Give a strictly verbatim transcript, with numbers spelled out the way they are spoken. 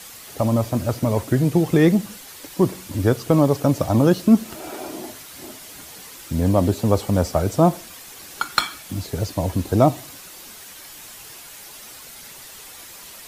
Kann man das dann erstmal auf Küchentuch legen. Gut, und jetzt können wir das Ganze anrichten. Nehmen wir ein bisschen was von der Salsa. Das hier erstmal auf den Teller.